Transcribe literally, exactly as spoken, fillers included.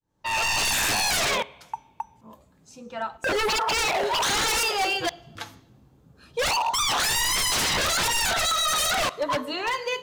新キャラ。それだけ。いいねいいね。やっぱ自分で